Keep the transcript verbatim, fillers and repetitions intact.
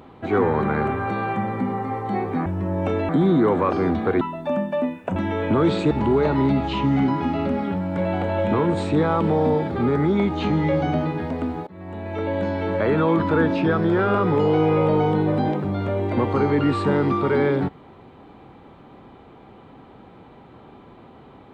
Io vado in prima. Noi siamo due amici, non siamo nemici, e inoltre ci amiamo, ma prevedi sempre